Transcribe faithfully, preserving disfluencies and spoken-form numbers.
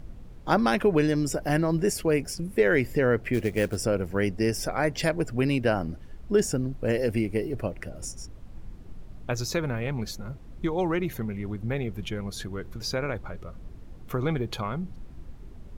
I'm Michael Williams, and on this week's very therapeutic episode of Read This, I chat with Winnie Dunn. Listen wherever you get your podcasts. As a seven a m listener, you're already familiar with many of the journalists who work for the Saturday paper. For a limited time,